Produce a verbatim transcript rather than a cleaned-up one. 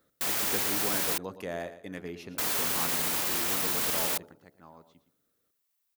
It's because we wanted to look at innovation that's going on in the industry. We wanted to look at all the different technology